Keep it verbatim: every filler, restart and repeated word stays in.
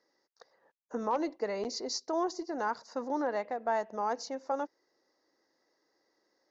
In man út Grins is tongersdeitenacht ferwûne rekke by it meitsjen fan in